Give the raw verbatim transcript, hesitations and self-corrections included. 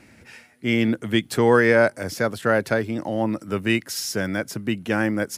in Victoria. Uh, South Australia taking on the Vics, and that's a big game. That's